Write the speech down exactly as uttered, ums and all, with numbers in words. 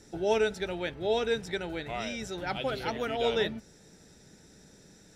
Warden's gonna win. Warden's gonna win right. easily. I'm putting. I'm going all in.